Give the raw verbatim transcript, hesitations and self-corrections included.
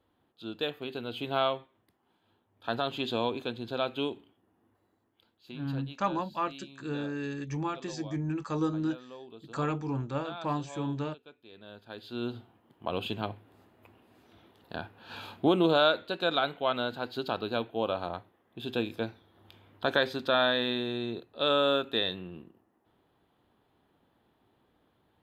止电回程的讯号，弹上去的时候一根清澈蜡烛，形成一 Tamam artık e, cumartesi gününün kalanını Karaburun'da, pansiyonda 这个点呢才是马路信号。啊，无论如何，这个难关呢，它迟早都要过的哈，就是这一个，大概是在二点。